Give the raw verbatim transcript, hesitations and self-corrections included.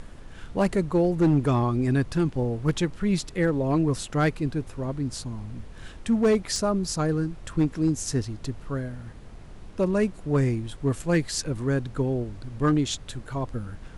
Like a golden gong in a temple, which a priest ere long will strike into throbbing song, to wake some silent, twinkling city to prayer. The lake waves were flakes of red gold, burnished to copper,